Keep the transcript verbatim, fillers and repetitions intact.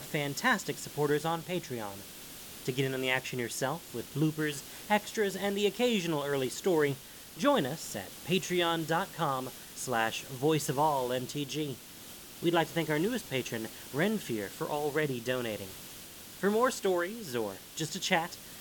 fantastic supporters on Patreon. To get in on the action yourself, with bloopers, extras, and the occasional early story, join us at patreon.com slash voiceofallmtg. We'd like to thank our newest patron, Renfear, for already donating. For more stories, or just to chat,